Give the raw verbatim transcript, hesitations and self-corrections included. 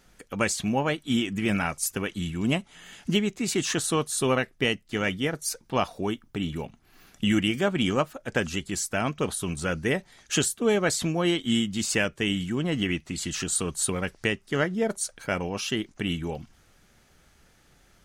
восьмого и двенадцатого июня, девять тысяч шестьсот сорок пять килогерц, плохой прием. Юрий Гаврилов, Таджикистан, Турсунзаде, шестого, восьмого и десятого июня, девять тысяч шестьсот сорок пять килогерц, хороший прием.